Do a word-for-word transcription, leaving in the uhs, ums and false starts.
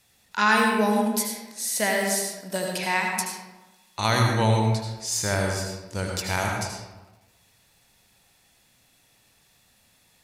I won't, says the cat. I won't, says the cat.